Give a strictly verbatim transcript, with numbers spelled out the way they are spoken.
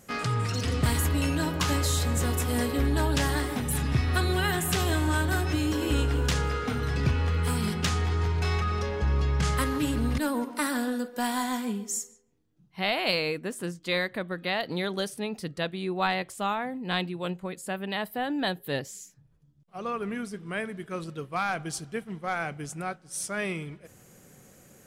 Ask me no questions, I'll tell you no lies. I'm where I say I wanna be. And I need no alibis. Hey, this is Jerica Burgett, and you're listening to W Y X R ninety-one point seven F M Memphis. I love the music mainly because of the vibe. It's a different vibe. It's not the same.